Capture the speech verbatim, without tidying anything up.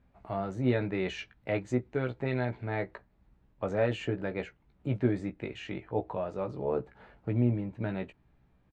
az I N D-s exit történetnek az elsődleges időzítési oka az az volt, hogy mi, mint menedzser